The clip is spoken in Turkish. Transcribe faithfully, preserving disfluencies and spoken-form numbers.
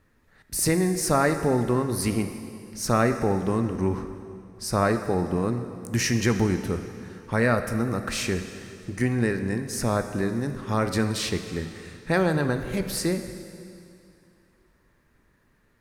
Senin sahip olduğun zihin, sahip olduğun ruh, sahip olduğun düşünce boyutu, hayatının akışı, günlerinin, saatlerinin harcanış şekli, hemen hemen hepsi